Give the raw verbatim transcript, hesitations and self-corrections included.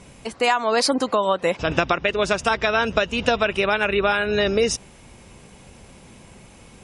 Te amo, beso en tu cogote. Santa Perpètua s'està quedant petita perquè van arribant més